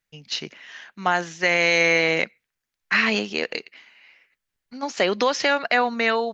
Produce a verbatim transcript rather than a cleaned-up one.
Gente, mas é. Ai, eu- eu- não sei, o doce é, é o meu